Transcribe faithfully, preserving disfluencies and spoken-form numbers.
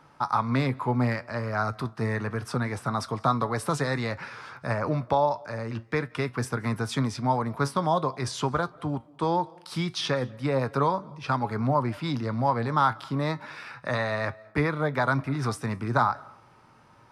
a, a me come eh, a tutte le persone che stanno ascoltando questa serie eh, un po' eh, il perché queste organizzazioni si muovono in questo modo e soprattutto chi c'è dietro, diciamo, che muove i fili e muove le macchine eh, per garantirgli sostenibilità.